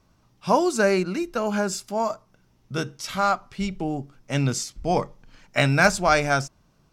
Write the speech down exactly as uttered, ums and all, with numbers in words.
Jose Lito has fought the top people in the sport. And that's why he has